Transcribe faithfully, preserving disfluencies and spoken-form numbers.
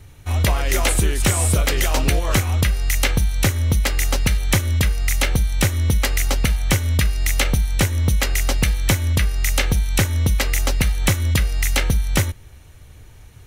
five, six, seven, more.